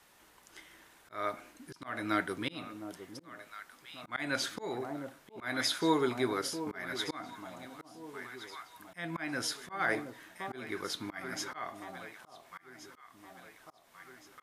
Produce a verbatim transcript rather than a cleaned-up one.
uh, is not in our domain. Minus four, minus four will give us minus one. And minus five will give us minus half.